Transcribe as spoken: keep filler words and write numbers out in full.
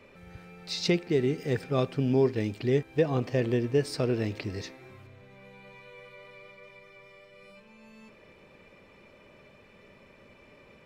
Çiçekleri eflatun mor renkli ve anterleri de sarı renklidir.